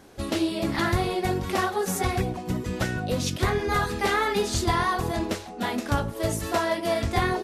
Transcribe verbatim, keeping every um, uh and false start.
Wie in einem Karussell. Ich kann noch gar nicht schlafen, mein Kopf ist voll Gedanken.